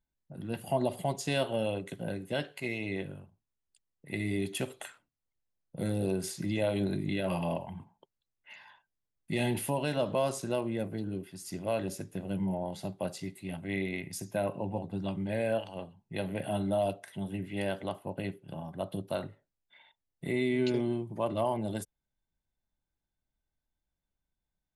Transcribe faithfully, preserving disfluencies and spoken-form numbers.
Les fron- la frontière euh, gre- grecque et, euh, et turque. Euh, il y a, il y a, il y a une forêt là-bas, c'est là où il y avait le festival et c'était vraiment sympathique. Il y avait, c'était au bord de la mer, il y avait un lac, une rivière, la forêt, la, la totale. Et Ok. euh, voilà, on est resté